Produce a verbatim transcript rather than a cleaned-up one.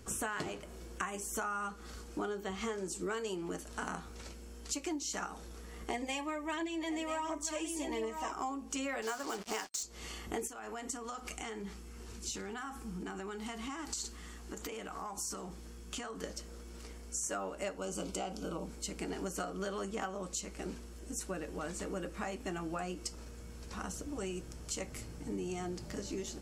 Side, I saw one of the hens running with a chicken shell, and they were running and, and they, they were all were chasing, and, and I thought, oh dear, another one hatched. And so I went to look, and sure enough, another one had hatched, but they had also killed it. So it was a dead little chicken. It was a little yellow chicken. That's what it was. It would have probably been a white, possibly chick in the end, because usually